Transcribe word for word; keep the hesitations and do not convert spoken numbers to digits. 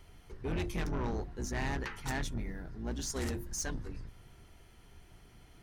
Unicameral Azad Kashmir Legislative Assembly